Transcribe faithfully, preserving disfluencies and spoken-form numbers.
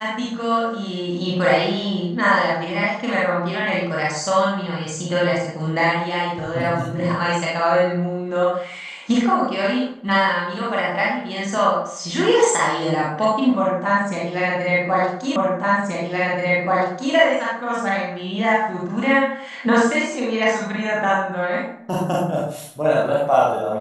Ático y, y por ahí, nada, la primera vez que me rompieron el corazón, mi noviecito de la secundaria y todo era un drama y se acababa el mundo. Y es como que hoy, nada, miro para atrás y pienso, si yo hubiera sabido la poca importancia que iban a tener cualquier importancia que iban a tener cualquiera de esas cosas en mi vida futura, no sé si hubiera sufrido tanto, ¿eh? Bueno, pero es parte también.